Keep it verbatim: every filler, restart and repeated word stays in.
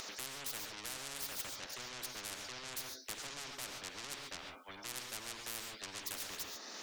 empresas, entidades, asociaciones, federaciones que forman parte directa o indirectamente en dichas fiestas.